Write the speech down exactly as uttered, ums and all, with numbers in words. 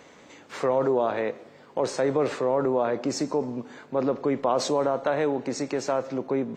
Fraud हुआ है और साइबर फ्रॉड हुआ है। किसी को मतलब कोई पासवर्ड आता है, वो किसी के साथ कोई